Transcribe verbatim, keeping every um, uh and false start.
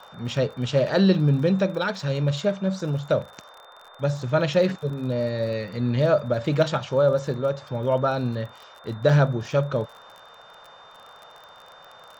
مش هي... مش هيقلل من بنتك، بالعكس هيمشيها في نفس المستوى. بس فانا شايف ان ان هي بقى في جشع شويه بس دلوقتي في موضوع بقى ان الذهب والشبكه